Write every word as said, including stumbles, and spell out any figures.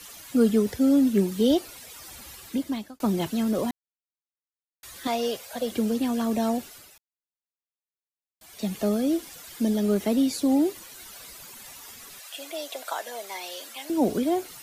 người dù thương dù ghét, biết mai có còn gặp nhau nữa hay có đi chung với nhau lâu đâu. Chàng tới, mình là người phải đi xuống. Chuyến đi trong cõi đời này ngắn ngủi đó,